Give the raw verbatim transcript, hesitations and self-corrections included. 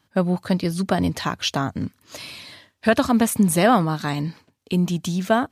Hörbuch könnt ihr super in den Tag starten. Hört doch am besten selber mal rein in Die Diva,